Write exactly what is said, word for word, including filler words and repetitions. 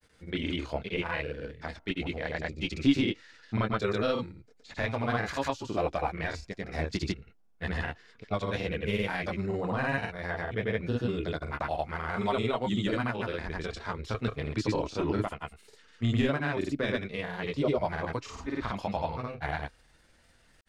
ปีของ เอ ไอ เลยปีของ เอ ไอ จริงๆที่มันมันจะเริ่มใช้คำว่าเข้าเข้าสู่ตลาดตลาดแมสอย่างแท้จริงนะฮะเราจะเห็น เอ ไอ จำนวนมากนะครับเป็นเป็นเครื่องมือต่างๆออกมาตอนนี้เราก็มีเยอะมากเลยนะจะจะทำสักหนึ่งอย่างพิโซดสรุปให้ฟังมีเยอะมากเลยที่เป็น เอ ไอ ที่ออกมาแล้วก็ช่วยทำของของตั้งแต่